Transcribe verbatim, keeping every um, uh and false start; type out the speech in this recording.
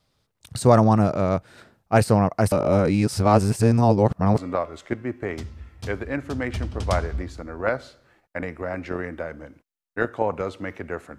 So I don't want to, uh, I just don't want to, uh, could be paid if the information provided leads an arrest and a grand jury indictment. Your call does make a difference.